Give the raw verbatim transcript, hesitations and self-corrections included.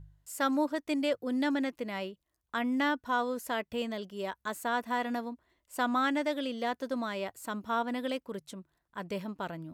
സമൂഹത്തിന്റെ ഉന്നമനത്തിനായി അണ്ണ ഭാവു സാഠെ നൽകിയ അസാധാരണവും സമാനതകളില്ലാത്തതുമായ സംഭാവനകളെക്കുറിച്ചും അദ്ദേഹം പറഞ്ഞു.